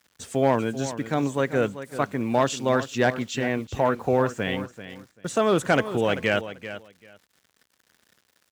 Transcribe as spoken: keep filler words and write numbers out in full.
formed. It just becomes like a fucking martial arts Jackie Chan parkour thing. But some of it was kind of cool, I guess.